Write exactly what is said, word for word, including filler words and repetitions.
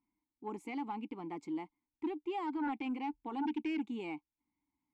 ஒரு சேலை வாங்கிட்டு வந்தாச்சுல்ல, திருப்தியே ஆக மாட்டேங்கிற, புலம்பிக்கிட்டே இருக்கியே.